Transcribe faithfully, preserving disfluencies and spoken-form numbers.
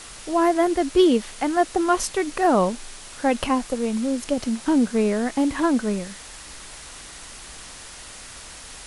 "Why then the beef, and let the mustard go," cried Catherine, who was getting hungrier and hungrier.